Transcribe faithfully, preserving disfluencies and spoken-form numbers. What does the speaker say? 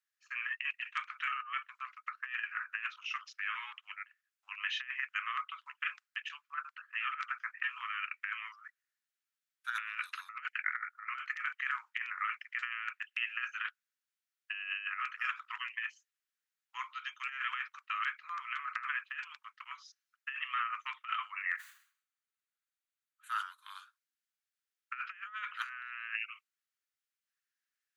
إن أنت وأنت طول الوقت تفضل تتخيل الأحداث والشخصيات وال... والمشاهد، لما بقى بتدخل فيلم بتشوف مدى تخيلك ده كان حلو ولا لأ، فاهم قصدي؟ عملت كده في كده وكان عملت كده في الفيل الأزرق، آه، عملت كده في تراب الماس برضه، دي كلها روايات كنت قريتها ولما اتعملت فيلم كنت بص تاني مع الفصل الأول يعني. فاهمك اه. فأنت إيه رأيك في